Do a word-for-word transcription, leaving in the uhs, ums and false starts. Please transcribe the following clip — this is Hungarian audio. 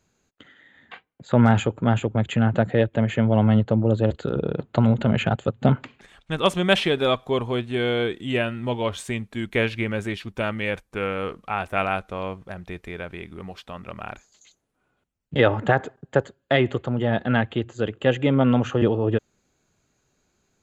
Szóval mások, mások megcsinálták helyettem, és én valamennyit abból azért tanultam és átvettem. Mert azt még meséld el akkor, hogy ilyen magas szintű cashgame-ezés után miért álltál át a em té té-re végül, mostanra már? Ja, tehát, tehát eljutottam ugye en el kétezrig cashgame-ben, na most, hogy, hogy